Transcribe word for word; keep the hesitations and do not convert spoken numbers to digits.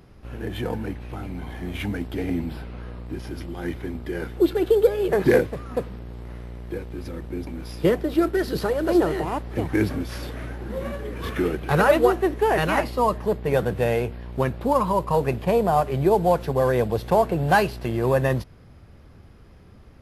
And as y'all make fun, as you make games, this is life and death. Who's making games? Death. Death is our business. Death is your business, I understand. I know that. And yeah. business is good. And I want, is good, And yes. I saw a clip the other day when poor Hulk Hogan came out in your mortuary and was talking nice to you and then...